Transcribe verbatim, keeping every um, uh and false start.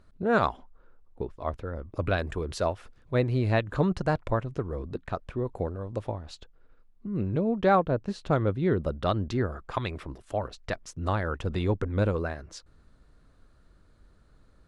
"Now," quoth Arthur a Bland to himself, when he had come to that part of the road that cut through a corner of the forest, "no doubt at this time of year the dun deer are coming from the forest depths nigher to the open meadow lands."